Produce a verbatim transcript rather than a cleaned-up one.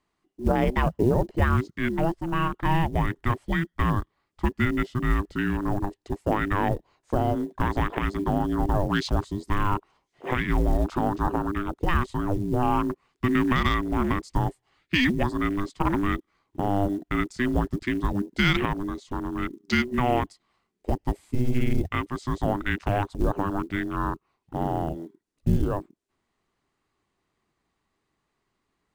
Without your plan, I was about a one to flat out. Took the initiative to, in order to find out from as I hasn't on your know, resources now. Hey, you all charge of everything applies, so you won the new meta and won that stuff. He wasn't in this tournament, um, and it seemed like the teams that we did have in this tournament did not put the full emphasis on Aatrox, Warhammer, Dinger, um, yeah.